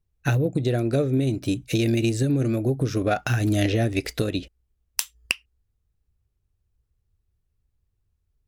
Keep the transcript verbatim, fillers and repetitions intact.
ahabw'okugira ngu gavumenti eyemereize omurimo gw'okujuba aha nyanja ya Victoria.